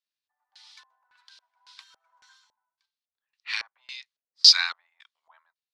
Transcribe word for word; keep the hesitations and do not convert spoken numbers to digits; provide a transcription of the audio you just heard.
Happy, savvy women.